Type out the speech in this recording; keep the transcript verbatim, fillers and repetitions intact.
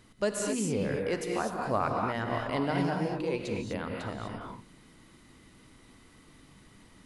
But see here, it's five o'clock now, and I have an engagement downtown.